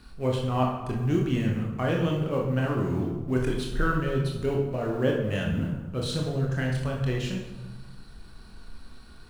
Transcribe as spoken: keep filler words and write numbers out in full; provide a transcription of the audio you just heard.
Was not the Nubian island of Meru, with its pyramids built by red men, a similar transplantation?